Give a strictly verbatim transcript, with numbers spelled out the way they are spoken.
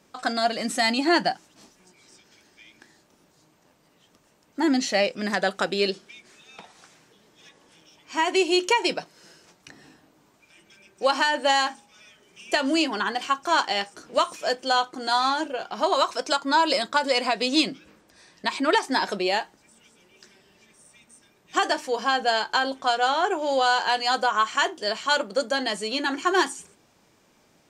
النار الإنساني هذا؟ ما من شيء من هذا القبيل. هذه كذبة، وهذا تمويه عن الحقائق. وقف إطلاق نار هو وقف إطلاق نار لإنقاذ الإرهابيين. نحن لسنا أغبياء. هدف هذا القرار هو أن يضع حد للحرب ضد النازيين من حماس.